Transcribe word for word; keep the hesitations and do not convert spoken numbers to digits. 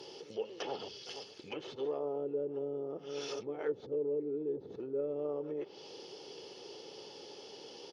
بشرى لنا معشر الإسلام